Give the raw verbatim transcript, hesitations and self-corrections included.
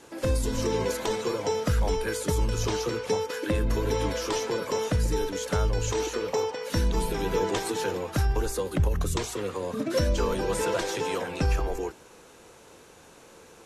صبح شده باز کنترل ها شامپر سوزونده شل شده پا ریه پره دود شش پره ها زیر دوش تن و شل شده ها دوست بده و بغض و چرا پر ساقی پارک و سرسره ها جایی واسه بچگی ها نیکم آورد